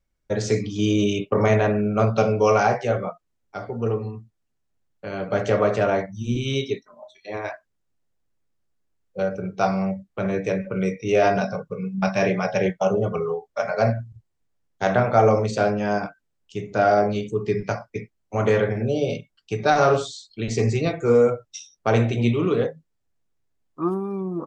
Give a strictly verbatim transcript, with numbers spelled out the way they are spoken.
dari segi permainan nonton bola aja, Bang. Aku belum eh, baca-baca lagi gitu, maksudnya eh, tentang penelitian-penelitian ataupun materi-materi barunya belum. Karena kan kadang kalau misalnya kita ngikutin taktik modern ini, kita harus lisensinya ke paling tinggi dulu ya. Hmm,